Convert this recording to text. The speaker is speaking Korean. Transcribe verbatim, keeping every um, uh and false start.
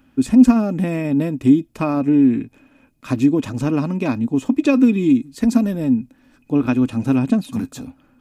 생산해낸 데이터를 가지고 장사를 하는 게 아니고 소비자들이 생산해낸 걸 가지고 장사를 하지 않습니까? 그렇죠.